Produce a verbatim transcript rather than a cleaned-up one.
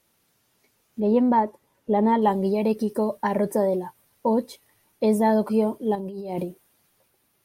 Gehienbat, lana langilearekiko arrotza dela, hots, ez dagokio langileari.